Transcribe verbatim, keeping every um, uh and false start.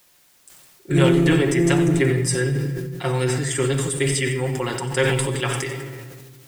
Leur leader était Arne Clemenson, avant d'être exclu rétrospectivement pour l'attentat contre Clarté.